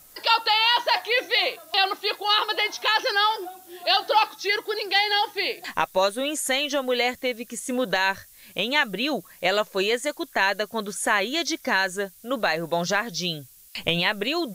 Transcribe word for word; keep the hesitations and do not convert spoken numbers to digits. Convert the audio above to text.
Eu tenho essa aqui, fi. Eu não fico com arma dentro de casa, não. Eu troco tiro com ninguém, não, fi. Após o incêndio, a mulher teve que se mudar. Em abril, ela foi executada quando saía de casa no bairro Bom Jardim. Em abril,